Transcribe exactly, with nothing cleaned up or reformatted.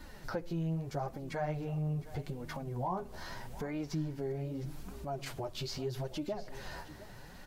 clicking, dropping, dragging, picking which one you want. Very easy, very much what you see is what you get.